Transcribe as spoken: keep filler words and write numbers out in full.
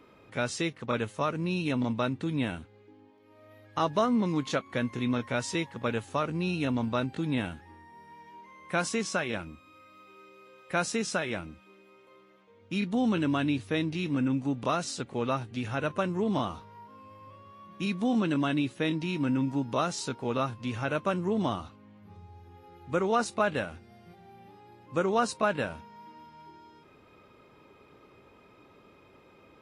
kasih kepada Farni yang membantunya. Abang mengucapkan terima kasih kepada Farni yang membantunya. Kasih sayang. Kasih sayang. Ibu menemani Fendi menunggu bas sekolah di hadapan rumah. Ibu menemani Fendi menunggu bas sekolah di hadapan rumah. Berwaspada. Berwaspada.